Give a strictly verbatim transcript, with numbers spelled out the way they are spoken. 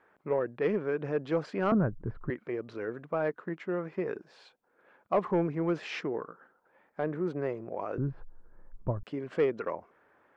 Lord David had Josiana discreetly observed by a creature of his, of whom he was sure, and whose name was Barkilphedro.